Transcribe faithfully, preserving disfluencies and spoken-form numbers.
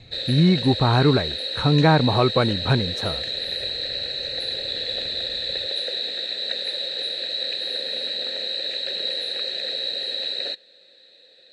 यी गुफाहरूलाई खङ्गार महल पनि भनिन्छ।